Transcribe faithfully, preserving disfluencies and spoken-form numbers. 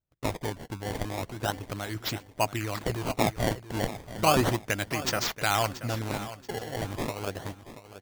Tietysti voi sanoa, että ikään kuin tämä yksi papillon edellä. Tai sitten, että itse asiassa tämä on